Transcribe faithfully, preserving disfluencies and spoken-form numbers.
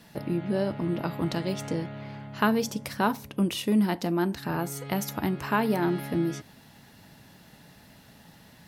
übe und auch unterrichte, habe ich die Kraft und Schönheit der Mantras erst vor ein paar Jahren für mich